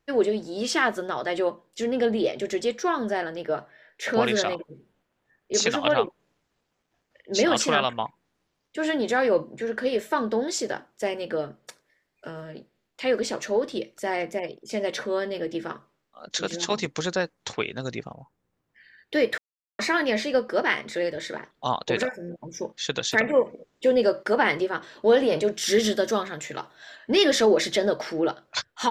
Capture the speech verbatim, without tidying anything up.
所以我就一下子脑袋就就是那个脸就直接撞在了那个车子的那个，也不是玻璃，没有气囊出来了吗？就是你知道有就是可以放东西的，在那个呃，它有个小抽屉在在现在车那个地方。啊，车抽屉不是在腿那个地方吗？对，上一点是一个隔板之类的是吧？啊，对的，我不知道怎么描述。是的，是的。反正就就那个隔板的地方，我的脸就直直的撞上去了。那个时候我是真的哭了，好